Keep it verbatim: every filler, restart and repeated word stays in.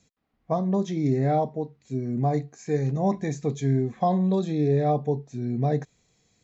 ファンロジー AirPods マイク製のテスト中。ファンロジー AirPods マイク